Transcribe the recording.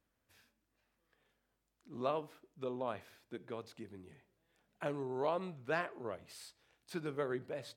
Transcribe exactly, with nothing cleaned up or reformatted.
Love the life that God's given you and run that race to the very best